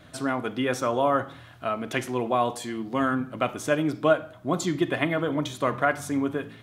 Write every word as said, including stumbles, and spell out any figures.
around with a D S L R. Um, it takes a little while to learn about the settings, but once you get the hang of it, once you start practicing with it,